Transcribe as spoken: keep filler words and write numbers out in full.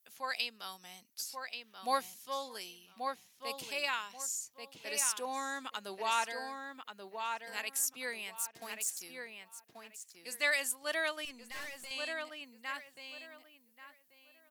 for a moment, for a moment, more fully, more fully, the chaos, the chaos that a storm on the water, storm on the water, that experience water, points that experience to, points to, because there is literally nothing, there is literally nothing, literally nothing